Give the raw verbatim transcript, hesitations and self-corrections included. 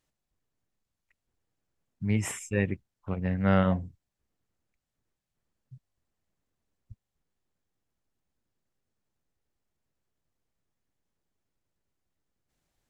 Misericórdia, não.